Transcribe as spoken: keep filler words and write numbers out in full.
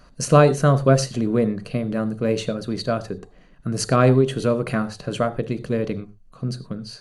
A slight southwesterly wind came down the glacier as we started, and the sky, which was overcast, has rapidly cleared in consequence.